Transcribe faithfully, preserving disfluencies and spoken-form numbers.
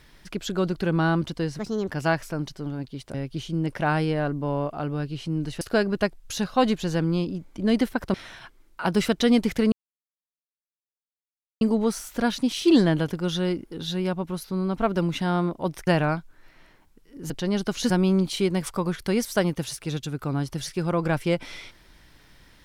Wszystkie przygody, które mam, czy to jest właśnie nie wiem, Kazachstan, czy to są jakieś, tam, jakieś inne kraje, albo, albo jakieś inne doświadczenia. Wszystko jakby tak przechodzi przeze mnie i, no i de facto. A doświadczenie tych treningów było strasznie silne, dlatego że, że ja po prostu no naprawdę musiałam od zera zaczęcie, że to wszystko zamienić się jednak w kogoś, kto jest w stanie te wszystkie rzeczy wykonać, te wszystkie choreografie.